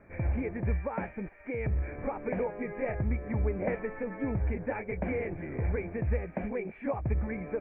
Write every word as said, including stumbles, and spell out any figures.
Here to devise some scams, profit off your death, meet you in heaven so you can die again. Razors edge swing, sharp degrees of